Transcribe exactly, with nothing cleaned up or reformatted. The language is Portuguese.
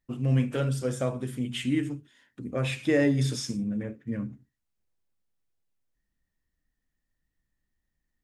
momentâneo, se vai ser algo definitivo. Eu acho que é isso, assim, na minha opinião.